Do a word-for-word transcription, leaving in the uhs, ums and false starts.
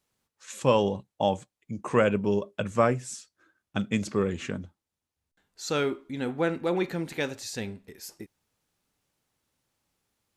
full of incredible advice and inspiration. So, you know, when, when we come together to sing, it's, it,